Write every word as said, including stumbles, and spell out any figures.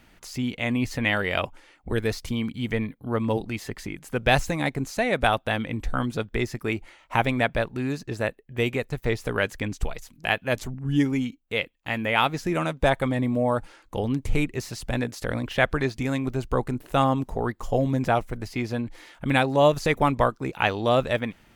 see any scenario where this team even remotely succeeds. The best thing I can say about them in terms of basically having that bet lose is that they get to face the Redskins twice. That That's really it. And they obviously don't have Beckham anymore. Golden Tate is suspended. Sterling Shepard is dealing with his broken thumb. Corey Coleman's out for the season. I mean, I love Saquon Barkley. I love Evan